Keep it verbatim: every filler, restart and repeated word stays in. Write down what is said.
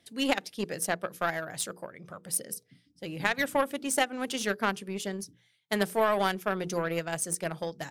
We have to keep it separate for I R S recording purposes. So you have your four fifty-seven, which is your contributions, and the four oh one for a majority of us is going to hold that